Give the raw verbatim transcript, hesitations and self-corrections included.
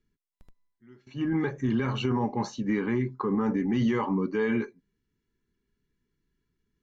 Le film est largement considéré comme un des meilleurs modèles.